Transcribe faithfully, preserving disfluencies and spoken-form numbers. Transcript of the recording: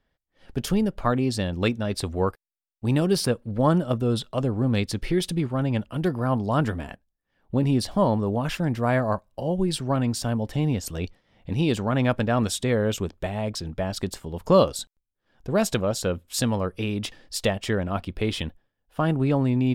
Between the parties and late nights of work, we notice that one of those other roommates appears to be running an underground laundromat. When he is home, the washer and dryer are always running simultaneously, and he is running up and down the stairs with bags and baskets full of clothes. The rest of us, of similar age, stature, and occupation, find we only need